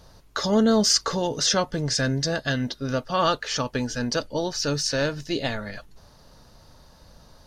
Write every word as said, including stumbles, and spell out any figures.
Cornels Court Shopping Centre and The Park Shopping Centre also serve the area.